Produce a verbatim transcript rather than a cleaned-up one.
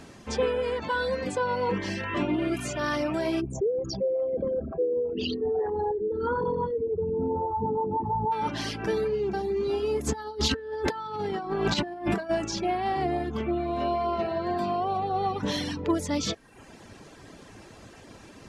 放纵，不再为自己的故事而难过，根本一早知道有这个结果，不再想